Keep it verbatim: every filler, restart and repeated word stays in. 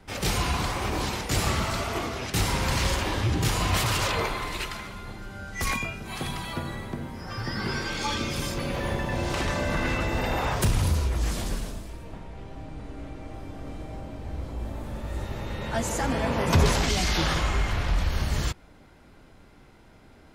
A summoner has disconnected.